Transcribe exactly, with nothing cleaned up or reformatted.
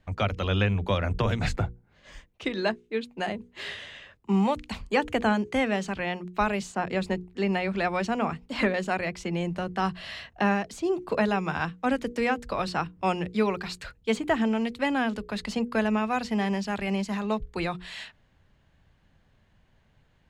kartalle lennukoiran toimesta. Kyllä, just näin. Mutta jatketaan T V-sarjojen parissa, jos nyt Linnanjuhlia voi sanoa T V-sarjaksi, niin tota, äh, Sinkkuelämää, odotettu jatko-osa on julkaistu. Ja sitähän on nyt venailtu, koska Sinkkuelämää varsinainen sarja, niin sehän loppui jo